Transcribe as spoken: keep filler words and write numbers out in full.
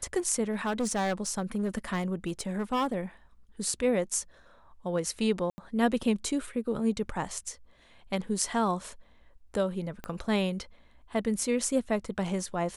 to consider how desirable something of the kind would be to her father, whose spirits, always feeble, now became too frequently depressed, and whose health, though he never complained, had been seriously affected by his wife's